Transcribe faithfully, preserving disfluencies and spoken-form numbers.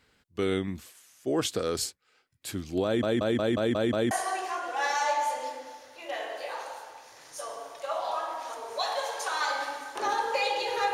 boom forced us to lay, lay, lay, lay, lay, lay.